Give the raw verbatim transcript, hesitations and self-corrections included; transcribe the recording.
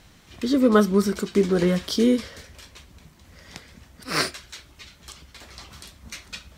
Deixa eu ver umas blusas que eu pendurei aqui.